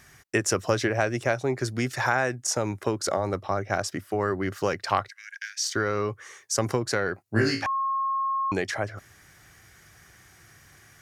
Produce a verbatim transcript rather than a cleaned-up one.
it's a pleasure to have you, Kathleen, because we've had some folks on the podcast before. We've like talked about Astro. Some folks are really and they try to